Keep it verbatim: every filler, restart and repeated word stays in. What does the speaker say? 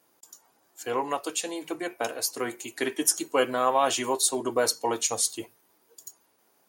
Film natočený v době perestrojky kriticky pojednává život soudobé společnosti.